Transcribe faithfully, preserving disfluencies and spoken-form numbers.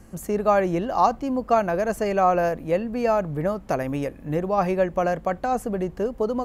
சீர்காழியில் அதிமுக நகர செயலாளர் எல் வி ஆர் வினோத் தலைமையில் நிர்வாகிகள் பலர் பட்டாசு வெடித்து பொதுமக்கள்